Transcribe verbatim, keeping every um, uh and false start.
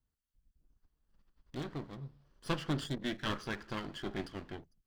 Não, concordo. Sabes quantos sindicatos é que estão. Desculpa interromper.